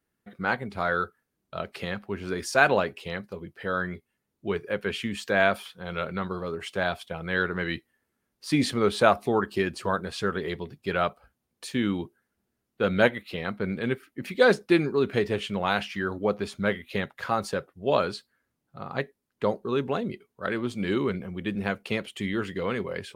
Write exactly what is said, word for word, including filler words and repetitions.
McIntyre uh, camp, which is a satellite camp. They'll be pairing with F S U staffs and a number of other staffs down there to maybe see some of those South Florida kids who aren't necessarily able to get up to the mega camp. And, and if, if you guys didn't really pay attention to last year, what this mega camp concept was, uh, I don't really blame you, right? It was new and, and we didn't have camps two years ago anyway. So